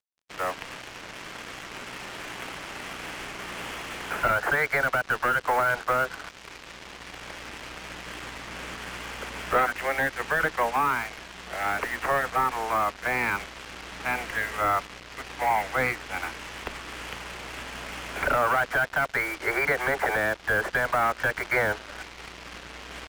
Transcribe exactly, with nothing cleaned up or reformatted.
So. Uh, say again about the vertical lines, Buzz. Buzz, when there's a vertical line, uh, these horizontal uh, bands tend to uh, put small waves in it. Uh, right, I copy. He didn't mention that. Uh, stand by, I'll check again.